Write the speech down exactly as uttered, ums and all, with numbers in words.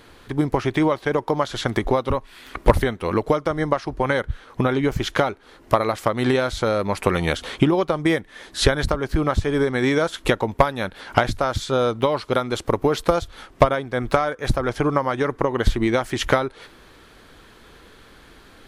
tipo impositivo al cero coma sesenta y cuatro por ciento, lo cual también va a suponer un alivio fiscal para las familias eh, mostoleñas. Y luego también se han establecido una serie de medidas que acompañan a estas eh, dos grandes propuestas para intentar establecer una mayor progresividad fiscal